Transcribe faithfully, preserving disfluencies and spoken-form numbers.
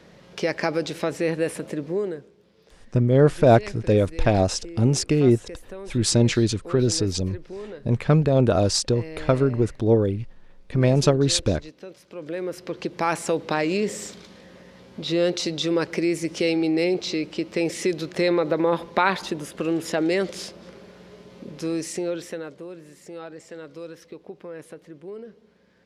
que acaba de fazer dessa tribuna. The mere fact that they have passed unscathed through centuries of criticism and come down to us still covered with glory commands our respect. Diante de uma crise que é iminente, que tem sido tema da maior parte dos pronunciamentos dos senhores senadores e senhoras senadoras que ocupam essa tribuna,